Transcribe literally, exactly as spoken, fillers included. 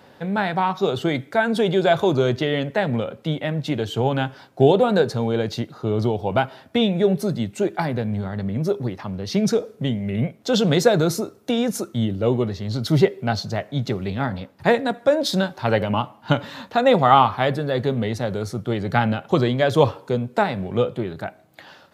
迈巴赫，所以干脆就在后者接任戴姆勒 D M G 的时候呢，果断的成为了其合作伙伴，并用自己最爱的女儿的名字为他们的新车命名。这是梅赛德斯第一次以 logo 的形式出现，那是在一九零二年。哎，那奔驰呢？他在干嘛？他那会儿啊，还正在跟梅赛德斯对着干呢，或者应该说跟戴姆勒对着干。